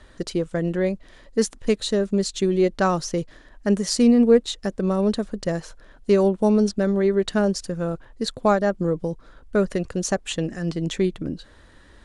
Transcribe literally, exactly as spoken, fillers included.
of rendering is the picture of Miss Juliet Darcy, and the scene in which, at the moment of her death, the old woman's memory returns to her is quite admirable, both in conception and in treatment.